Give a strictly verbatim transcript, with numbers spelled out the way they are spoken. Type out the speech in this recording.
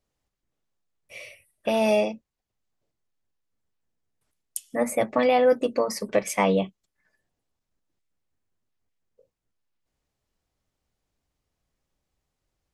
Eh, no sé, ponle algo tipo Super Saiyan.